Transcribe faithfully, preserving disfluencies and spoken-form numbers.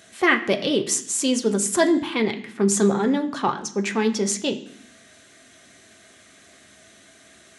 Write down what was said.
In fact, the apes, seized with a sudden panic from some unknown cause, were trying to escape.